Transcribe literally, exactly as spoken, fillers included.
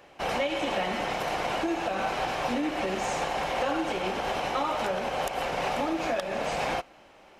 Ladybank, Cooper, Lucas, Dundee, Arborough, Montrose,